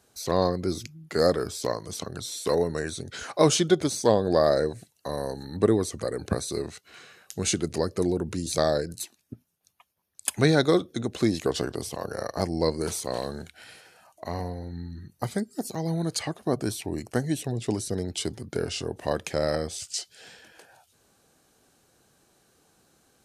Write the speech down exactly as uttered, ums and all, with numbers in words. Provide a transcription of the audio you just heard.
song, this gutter song. The song is so amazing. Oh, she did this song live, um, but it wasn't that impressive when she did like the little B-sides. But yeah, go, go please go check this song out. I love this song. Um, I think that's all I want to talk about this week. Thank you so much for listening to the Dare Show podcast.